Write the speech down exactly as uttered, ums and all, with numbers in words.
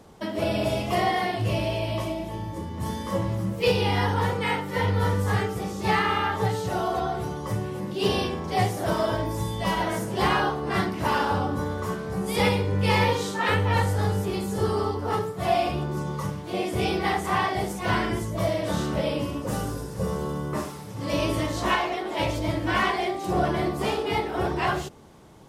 vierhundertfünfundzwanzig Jahre schon gibt es uns, das glaubt man kaum. Sind gespannt, was uns die Zukunft bringt. Wir sehen das alles ganz beschwingt. Lesen, schreiben, rechnen, malen, turnen, singen und auch